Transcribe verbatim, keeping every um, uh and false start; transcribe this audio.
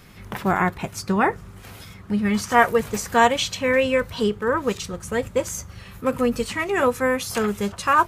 for our pet store. We're going to start with the Scottish Terrier paper, which looks like this. We're going to turn it over so the top